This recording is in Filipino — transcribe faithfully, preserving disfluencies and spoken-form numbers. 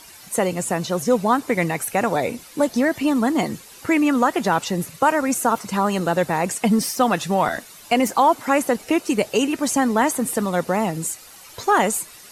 Setting essentials you'll want for your next getaway, like European linen, premium luggage options, buttery soft Italian leather bags, and so much more. And is all priced at fifty to eighty percent less than similar brands. Plus,